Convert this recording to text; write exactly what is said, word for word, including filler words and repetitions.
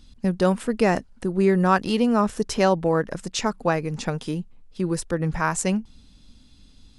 Now don't forget that we are not eating off the tailboard of the chuck wagon, Chunky, he whispered in passing.